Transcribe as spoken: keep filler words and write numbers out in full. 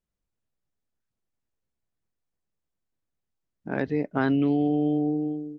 अरे अनु,